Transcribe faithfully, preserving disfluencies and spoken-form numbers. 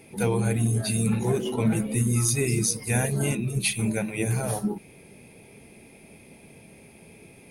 gitabo hari ingingo Komite yizeye zijyanye n inshingano yahawe